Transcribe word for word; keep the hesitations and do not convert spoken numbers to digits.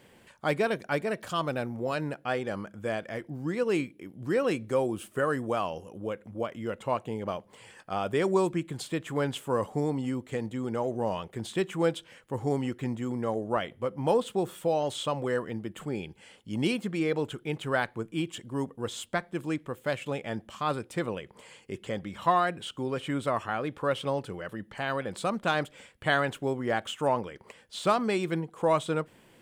I got to I got to comment on one item that really really goes very well what what you're talking about. Uh, there will be constituents for whom you can do no wrong, constituents for whom you can do no right, but most will fall somewhere in between. You need to be able to interact with each group respectively, professionally, and positively. It can be hard. School issues are highly personal to every parent, and sometimes parents will react strongly. Some may even cross an